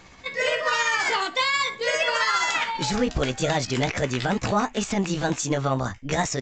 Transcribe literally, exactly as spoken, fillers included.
Jouez pour les tirages du mercredi vingt-trois et samedi vingt-six novembre grâce au